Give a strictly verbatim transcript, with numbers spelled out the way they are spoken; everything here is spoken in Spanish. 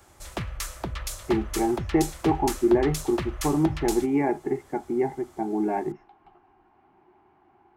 El transepto, con pilares cruciformes, se abría a tres capillas rectangulares.